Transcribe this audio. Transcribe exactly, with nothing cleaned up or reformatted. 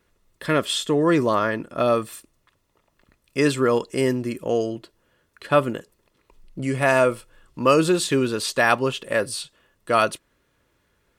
kind of storyline of Israel in the Old Covenant. You have Moses, who is established as God's